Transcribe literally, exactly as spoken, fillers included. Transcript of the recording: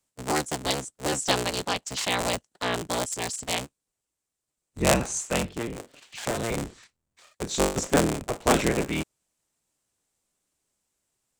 words of wis- wisdom that you'd like to share with um, the listeners today? Yes, thank you, Charlene. It's just been a pleasure to be